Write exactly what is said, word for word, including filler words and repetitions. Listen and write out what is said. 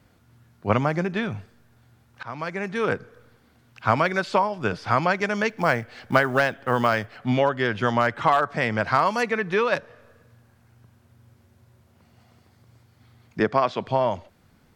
What am I going to do? How am I going to do it? How am I going to solve this? How am I going to make my, my rent or my mortgage or my car payment? How am I going to do it? The Apostle Paul